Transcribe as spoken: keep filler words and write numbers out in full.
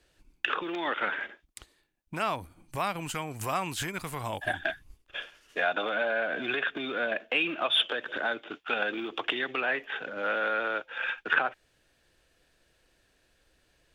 Goedemorgen. Nou, waarom zo'n waanzinnige verhoging? Ja, er, uh, u ligt nu uh, één aspect uit het uh, nieuwe parkeerbeleid. Uh, het gaat